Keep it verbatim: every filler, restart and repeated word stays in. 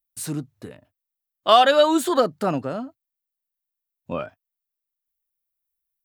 するって、あれは嘘だったのか？おい、